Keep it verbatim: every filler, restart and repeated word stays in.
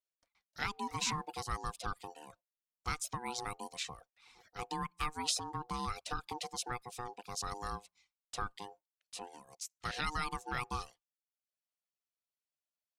I do the show because I love talking to you. That's the reason I do the show. I do it every single day. I talk into this microphone because I love talking to you. It's the highlight of my day.